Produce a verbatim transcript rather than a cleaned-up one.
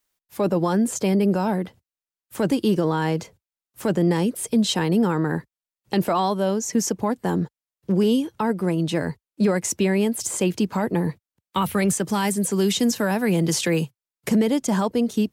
for the ones standing guard, for the eagle-eyed, for the knights in shining armor, and for all those who support them. We are Grainger, your experienced safety partner, offering supplies and solutions for every industry, committed to helping keep